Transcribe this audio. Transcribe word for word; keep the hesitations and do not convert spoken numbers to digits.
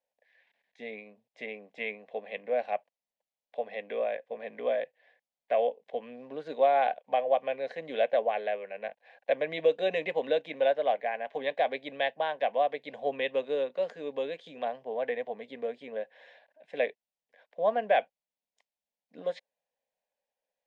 จริง จริง จริง ผมเห็นด้วยครับ ผมเห็นด้วย ผมเห็นด้วย แต่ ว ผมรู้สึกว่า บางวัน มันก็ขึ้นอยู่แล้วแต่วัน อะไรแบบนั้นน่ะ แต่มันมีเบอร์เกอร์หนึ่งที่ผมเลิกกินมาแล้วตลอดกาลนะ ผมยังกลับไปกินแม็กบ้าง กลับว่าไปกิน Homemade Burger ก็คือ Burger King มั้ง ผมว่าเดี๋ยวนี้ผมไม่กิน Burger King เลย I feel like ผมว่ามันแบบ รส